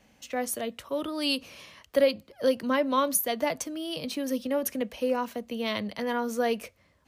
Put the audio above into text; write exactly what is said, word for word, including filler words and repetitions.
stress that I totally, that I, like, my mom said that to me, and she was like, you know, it's going to pay off at the end. And then I was like,